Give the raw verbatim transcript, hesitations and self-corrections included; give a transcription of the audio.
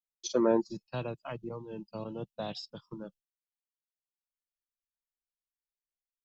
من زودتر از ایام امتحانات درس بخونم.